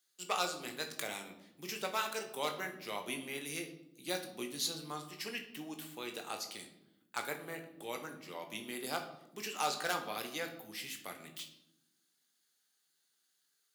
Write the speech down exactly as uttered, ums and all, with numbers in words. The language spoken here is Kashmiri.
چھُس بہٕ آز محنت کران بہٕ چھُس دپان اگر گورمنٹ جابٕے میلہِ ہے یتھ بِزنسس منٛز تہِ چھُنہٕ تیوٗت فٲیدٕ آز کینٛہہ اگر مےٚ گورمنٹ جابٕے میلہِ ہا بہٕ چھُس آز کران واریاہ کوٗشش پرنٕچ